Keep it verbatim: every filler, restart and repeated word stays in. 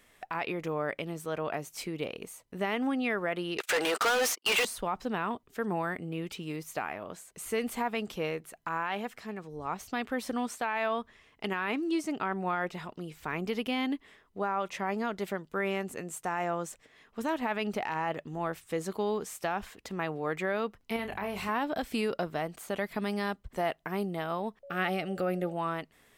at your door in as little as two days. Then when you're ready for new clothes, you just swap them out for more new to you styles. Since having kids, I have kind of lost my personal style, and I'm using Armoire to help me find it again while trying out different brands and styles without having to add more physical stuff to my wardrobe. And I have a few events that are coming up that I know I am going to want